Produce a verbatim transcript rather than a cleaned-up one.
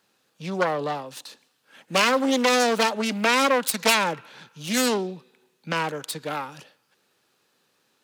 You are loved. Now we know that we matter to God. You matter to God.